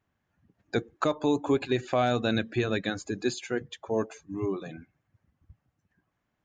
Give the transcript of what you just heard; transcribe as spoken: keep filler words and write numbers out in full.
The couple quickly filed an appeal against the district court ruling.